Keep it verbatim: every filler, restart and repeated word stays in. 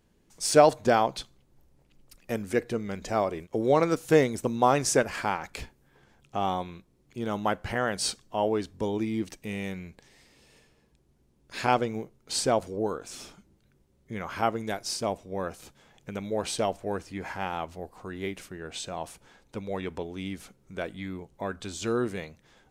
self-doubt and victim mentality. One of the things, the mindset hack, um, you know, my parents always believed in having self-worth, you know, having that self-worth. And the more self-worth you have or create for yourself, the more you'll believe that you are deserving